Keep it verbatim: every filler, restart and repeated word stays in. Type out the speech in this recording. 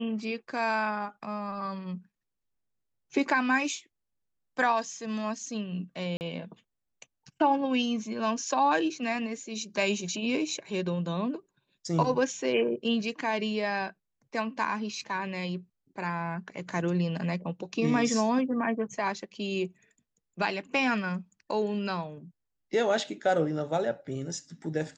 indica ahn, ficar mais próximo, assim, é, São Luís e Lençóis, né, nesses dez dias, arredondando, ou Sim. você indicaria tentar arriscar, né, ir para Carolina, né, que é um pouquinho mais Isso. longe, mas você acha que vale a pena ou não? Eu acho que Carolina vale a pena se tu puder